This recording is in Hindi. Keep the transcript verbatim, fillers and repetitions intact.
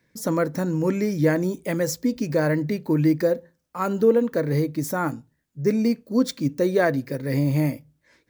समर्थन मूल्य यानी एमएसपी की गारंटी को लेकर आंदोलन कर रहे किसान दिल्ली कूच की तैयारी कर रहे हैं।